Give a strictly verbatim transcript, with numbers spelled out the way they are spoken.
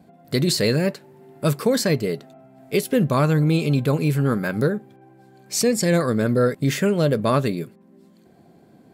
Did you say that? Of course I did. It's been bothering me and you don't even remember? Since I don't remember, you shouldn't let it bother you.